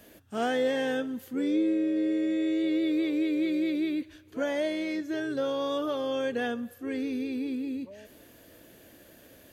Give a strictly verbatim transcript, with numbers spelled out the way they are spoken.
I am free. Praise the Lord, I'm free.